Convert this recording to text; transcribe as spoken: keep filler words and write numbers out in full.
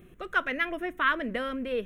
ก็กลับไปนั่งรถไฟฟ้าเหมือนเดิมดิ